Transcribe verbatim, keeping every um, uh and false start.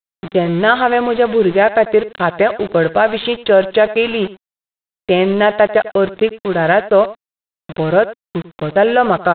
जेन्ना हांवें म्हज्या भुरग्या खातीर खातें उगडपा विशीं चर्चा केली तेन्ना ताच्या अर्थीक फुडाराचो बरोच हुसको जाल्लो म्हाका.